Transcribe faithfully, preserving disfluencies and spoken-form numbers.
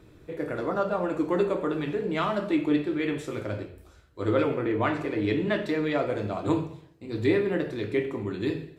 கேட்க கடவன், அது அவனுக்கு கொடுக்கப்படும் என்று ஞானத்தை குறித்து வேதம் சொல்கிறது. ஒருவேளை உங்களுடைய வாழ்க்கையில என்ன தேவையாக இருந்தாலும் நீங்கள் தேவனிடத்தில் கேட்கும் பொழுது